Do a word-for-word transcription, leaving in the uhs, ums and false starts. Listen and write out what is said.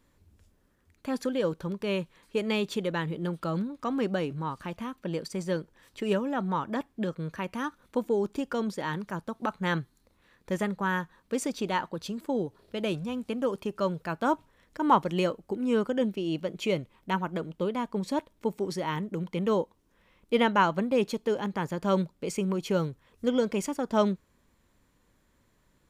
Theo số liệu thống kê, hiện nay trên địa bàn huyện Nông Cống có mười bảy mỏ khai thác vật liệu xây dựng, chủ yếu là mỏ đất được khai thác phục vụ thi công dự án cao tốc Bắc Nam. Thời gian qua, với sự chỉ đạo của chính phủ về đẩy nhanh tiến độ thi công cao tốc, các mỏ vật liệu cũng như các đơn vị vận chuyển đang hoạt động tối đa công suất phục vụ dự án đúng tiến độ. Để đảm bảo vấn đề trật tự an toàn giao thông, vệ sinh môi trường, lực lượng cảnh sát giao thông